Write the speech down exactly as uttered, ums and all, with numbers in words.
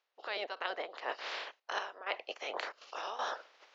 Hoe kan je dat nou denken? Uh, maar ik denk, oh,